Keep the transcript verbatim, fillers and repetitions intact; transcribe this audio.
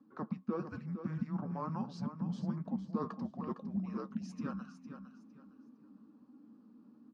la capital del Imperio Romano se puso en contacto con la comunidad cristiana.